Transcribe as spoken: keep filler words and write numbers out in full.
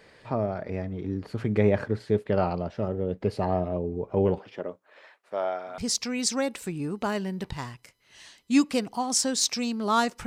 ها يعني الصيف الجاي آخر الصيف كده على شهر تسعة أو أول عشرة. ف History is read for you by Linda Pack. You can also stream live